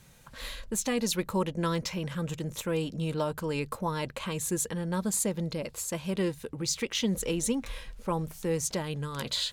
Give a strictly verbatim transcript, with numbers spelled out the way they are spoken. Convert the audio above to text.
The state has recorded one thousand nine hundred three new locally acquired cases and another seven deaths ahead of restrictions easing from Thursday night.